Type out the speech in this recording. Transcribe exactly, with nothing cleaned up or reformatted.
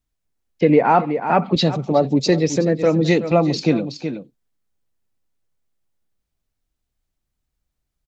चलिए आप आप कुछ ऐसा सवाल पूछे जिससे मैं थोड़ा मुझे थोड़ा मुश्किल हो।